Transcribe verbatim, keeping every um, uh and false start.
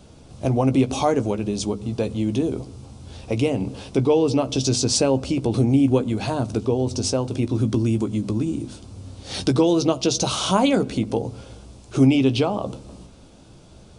and want to be a part of what it is what you, that you do. Again, the goal is not just to sell people who need what you have. The goal is to sell to people who believe what you believe. The goal is not just to hire people who need a job.